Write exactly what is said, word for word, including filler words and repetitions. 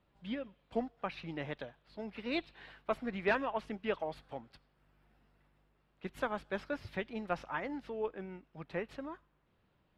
Bierpumpmaschine hätte. So ein Gerät, was mir die Wärme aus dem Bier rauspumpt. Gibt es da was Besseres? Fällt Ihnen was ein, so im Hotelzimmer?